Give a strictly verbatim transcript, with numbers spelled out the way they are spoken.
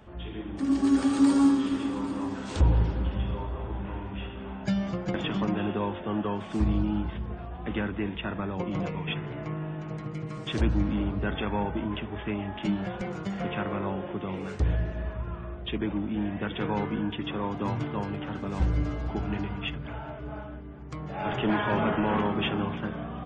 هرچه خواندن داستان داستانی نیست اگر دل کربلایی نباشد. چه بگوییم در جواب این که حسین کیست به کربلا کدام است؟ چه بگوییم در جواب این که چرا داستان کربلا کهنه نمی‌شود؟ هر که می‌خواهد ما را بشناسد